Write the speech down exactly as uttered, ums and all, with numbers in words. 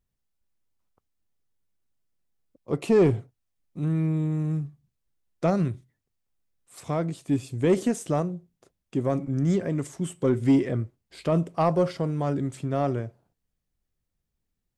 Okay, mm, dann frage ich dich, welches Land gewann nie eine Fußball-W M, stand aber schon mal im Finale?